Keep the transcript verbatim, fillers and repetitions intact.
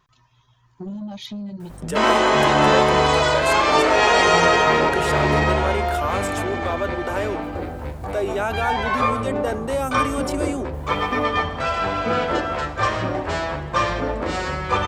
Bohrmaschinen mit जब वारी खास छूट बाबत ॿुधायो त इहा ॻाल्हि ॿुधी मुंहिंजे ॾंदे आङिरियूं अची वयूं।